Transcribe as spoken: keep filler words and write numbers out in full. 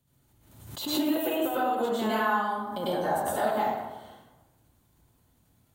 to the Facebook, which now it does. Okay.